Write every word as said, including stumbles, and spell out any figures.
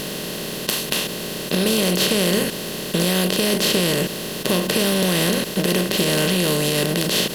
Me acel, nyaga ki acel, poke angwen bedo pyera aryo wiye abic